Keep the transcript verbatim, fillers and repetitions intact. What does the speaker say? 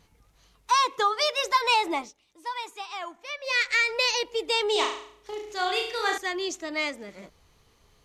Eto, vidiš da ne znaš. Zove se eufemija, a ne epidemija. Toliko vas, a ništa ne znate.